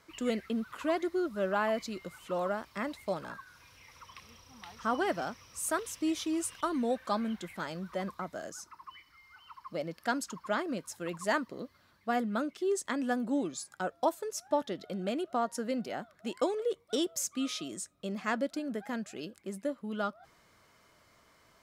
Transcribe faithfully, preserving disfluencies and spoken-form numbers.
to an incredible variety of flora and fauna. However, some species are more common to find than others. When it comes to primates, for example, while monkeys and langurs are often spotted in many parts of India, the only ape species inhabiting the country is the hoolok.